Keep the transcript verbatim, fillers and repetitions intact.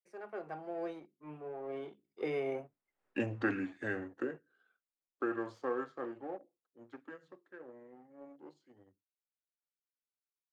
Es una pregunta muy, muy, eh, inteligente, pero ¿sabes algo? Yo pienso que un mundo sin